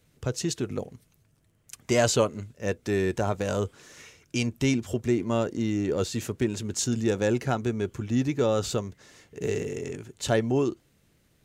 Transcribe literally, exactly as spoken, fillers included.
partistøtteloven. Det er sådan, at øh, der har været en del problemer i, også i forbindelse med tidligere valgkampe med politikere, som øh, tager imod